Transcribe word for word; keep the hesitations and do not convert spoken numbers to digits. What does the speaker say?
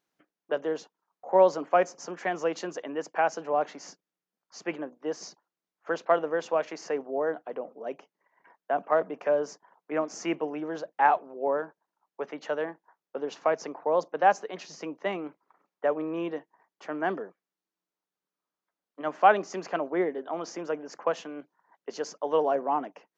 that there's quarrels and fights. Some translations in this passage will actually, speaking of this first part of the verse, will actually say war. I don't like that part because we don't see believers at war with each other, but there's fights and quarrels. But that's the interesting thing that we need to remember. You know, fighting seems kind of weird. It almost seems like this question is just a little ironic.